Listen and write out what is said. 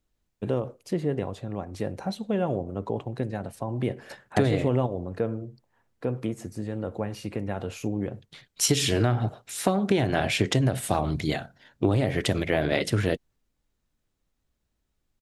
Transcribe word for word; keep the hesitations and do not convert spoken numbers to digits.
觉得这些聊天软件，它是会让我们的沟通更加的方便，还是说对，让我们跟跟彼此之间的关系更加的疏远？其实呢，方便呢是真的方便，我也是这么认为，就是